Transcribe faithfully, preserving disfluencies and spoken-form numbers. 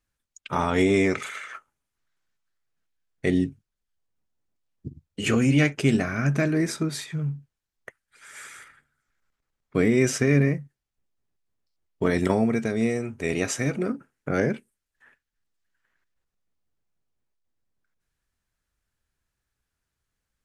A ver, el, yo diría que la A tal vez, socio. Puede ser, ¿eh? Por el nombre también, debería ser, ¿no? A ver.